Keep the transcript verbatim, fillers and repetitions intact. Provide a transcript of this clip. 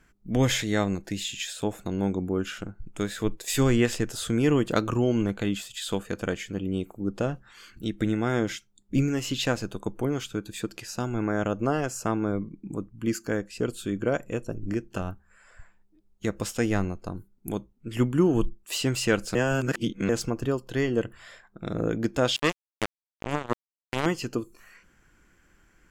больше явно тысячи часов, намного больше. То есть вот все, если это суммировать, огромное количество часов я трачу на линейку джи ти эй, и понимаю, что именно сейчас я только понял, что это все-таки самая моя родная, самая вот близкая к сердцу игра, это джи ти эй. Я постоянно там. Вот люблю вот всем сердцем. Я, я смотрел трейлер э, джи ти эй шесть. Понимаете, это